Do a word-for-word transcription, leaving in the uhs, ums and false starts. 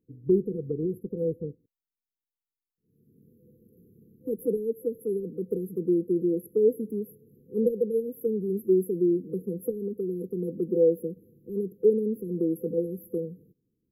het betere bereid te krijgen. Het vooruitzicht voor wat betreft de B T W is positief, omdat de Belastingdienst deze week begint samen te werken met bedrijven aan het innen van deze belasting.